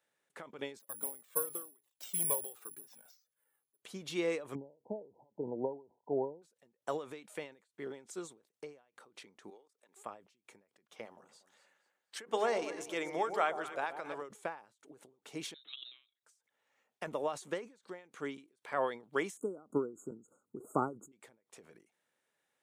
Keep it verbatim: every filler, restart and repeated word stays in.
Companies are going further with T-Mobile for Business. The P G A of America is helping lower scores and elevate fan experiences with A I coaching tools and five G connected cameras. triple A is getting more drivers back on the road fast with location. And the Las Vegas Grand Prix is powering race day operations with five G connectivity.